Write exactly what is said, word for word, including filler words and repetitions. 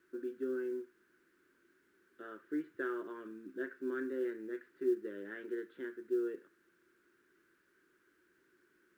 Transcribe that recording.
We'll be doing uh, freestyle on next Monday and next Tuesday. I didn't get a chance to do it